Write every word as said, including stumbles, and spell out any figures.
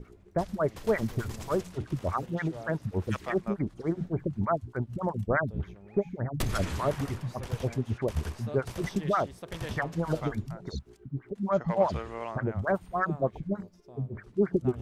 That's why Quint has placed the people outstanding principles of fifty to eighty percent less than similar brands, simply helping them five years of social disruption. The sixty bucks, champion leather, and the best part about Quint is exclusively